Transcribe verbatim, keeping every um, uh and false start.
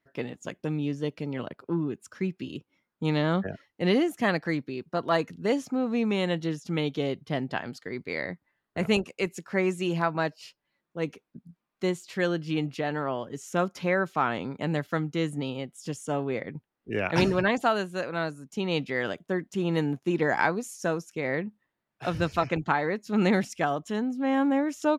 and it's like the music and you're like, ooh, it's creepy, you know? Yeah. And it is kind of creepy, but like this movie manages to make it ten times creepier. Yeah. I think it's crazy how much like this trilogy in general is so terrifying, and they're from Disney. It's just so weird. Yeah. I mean, when I saw this when I was a teenager, like thirteen in the theater, I was so scared of the fucking pirates when they were skeletons, man. They were so